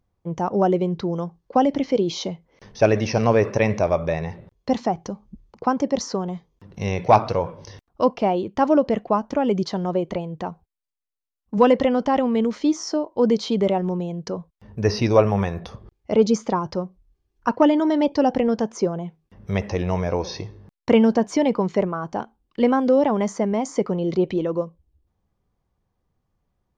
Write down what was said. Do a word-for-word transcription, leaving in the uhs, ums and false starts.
o alle ventuno? Quale preferisce? Se alle diciannove e trenta va bene. Perfetto. Quante persone? Eh, quattro. Ok, tavolo per quattro alle diciannove e trenta. Vuole prenotare un menù fisso o decidere al momento? Decido al momento. Registrato. A quale nome metto la prenotazione? Metta il nome Rossi. Prenotazione confermata. Le mando ora un esse emme esse con il riepilogo.